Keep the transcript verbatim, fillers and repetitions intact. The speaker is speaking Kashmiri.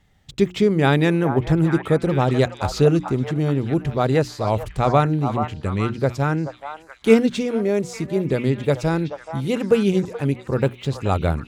سٹک چھِ میانٮ۪ن وُٹھن ہٕنٛدِ خٲطرٕ واریاہ اصٕل تِم چھِ میٲنۍ وُٹھ واریاہ سافٹ تھاوان یِم چھِ ڈمیج گژھان کینٛہہ نہٕ چھِ یِم میٲنۍ سکن ڈمیج گژھان ییٚلہِ بہٕ یِہنٛدۍ امیِکۍ پروڈکٹ چھس لاگان